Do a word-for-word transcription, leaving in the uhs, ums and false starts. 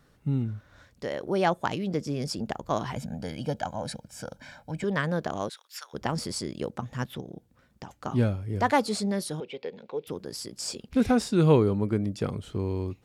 嗯，对，为要怀孕的这件事情祷告还什么的一个祷告手册，我就拿那个祷告手册，我当时是有帮他做祷告， yeah, yeah. 大概就是那时候觉得能够做的事情。那他事后有没有跟你讲说